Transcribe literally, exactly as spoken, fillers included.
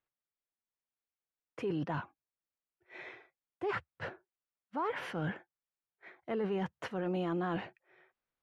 Tilda. Depp? Varför? Eller vet vad du menar.